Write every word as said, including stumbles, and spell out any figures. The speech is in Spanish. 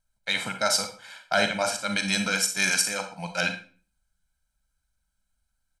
Ahí fue el caso. Ahí nomás están vendiendo este deseos como tal.